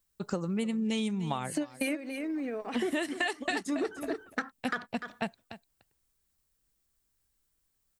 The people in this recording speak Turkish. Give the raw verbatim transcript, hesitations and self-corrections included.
Bakalım benim neyim var? Söyleyemiyor.